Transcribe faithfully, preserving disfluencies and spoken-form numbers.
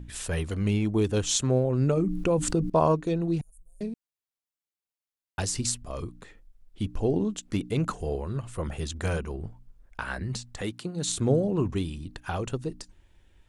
Favour me with a small note of the bargain we have made?" As he spoke, he pulled the inkhorn from his girdle, and, taking a small reed out of it,